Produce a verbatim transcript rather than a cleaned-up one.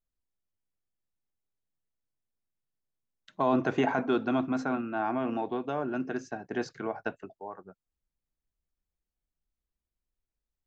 اه، انت في حد قدامك مثلا عمل الموضوع ده، ولا انت لسه هتريسك لوحدك في الحوار ده؟